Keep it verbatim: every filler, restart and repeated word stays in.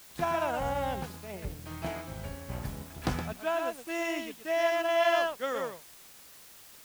Try to understand. I'd rather see you dead, little girl.